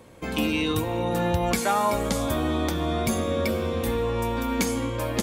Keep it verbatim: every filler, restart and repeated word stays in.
chiều đông